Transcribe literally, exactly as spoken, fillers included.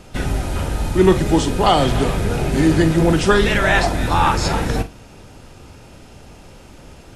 We're looking for supplies, though. Anything you want to trade? Better ask the boss.